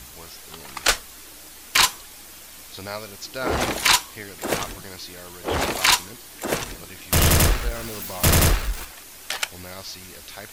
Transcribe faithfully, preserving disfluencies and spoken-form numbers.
was in. So now that it's done, here at the top we're going to see our original document. But if you go down to the bottom, we'll now see a type